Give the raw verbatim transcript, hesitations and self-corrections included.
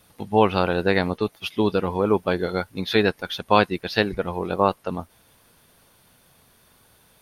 Poolsaarele tegema tutvust Luuderohu elupaigaga ning sõidetakse paadiga Selgerahule vaatama.